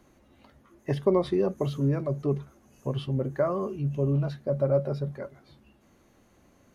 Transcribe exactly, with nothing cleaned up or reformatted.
Es conocida por su vida nocturna, por su mercado y por unas cataratas cercanas.